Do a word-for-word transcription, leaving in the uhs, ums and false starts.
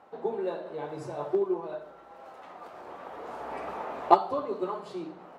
جملة يعني سأقولها. أنطونيو جرامشي